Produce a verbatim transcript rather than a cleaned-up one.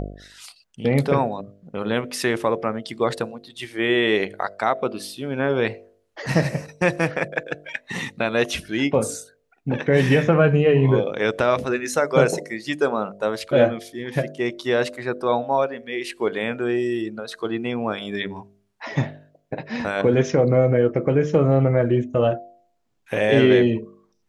Então, Sempre. mano, eu lembro que você falou pra mim que gosta muito de ver a capa do filme, né, velho? Na Pô, Netflix. não perdi essa mania ainda. Pô, eu tava fazendo isso agora, você acredita, mano? Tava escolhendo o É. filme, fiquei aqui, acho que eu já tô há uma hora e meia escolhendo e não escolhi nenhum ainda, irmão. É, Colecionando aí, eu tô colecionando a minha lista lá. é, velho.